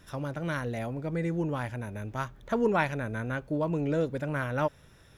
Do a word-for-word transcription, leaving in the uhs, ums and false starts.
เขามาตั้งนานแล้วมันก็ไม่ได้วุ่นวายขนาดนั้นปะถ้าวุ่นวายขนาดนั้นนะกูว่ามึงเลิกไปตั้งนานแล้ว